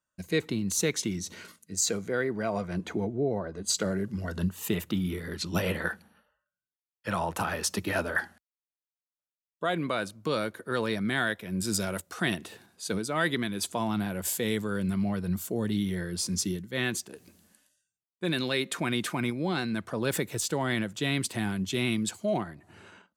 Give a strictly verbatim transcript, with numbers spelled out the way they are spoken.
The fifteen sixties is so very relevant to a war that started more than fifty years later. It all ties together. Breidenbach's book, Early Americans, is out of print, so his argument has fallen out of favor in the more than forty years since he advanced it. Then in late twenty twenty-one, the prolific historian of Jamestown, James Horn,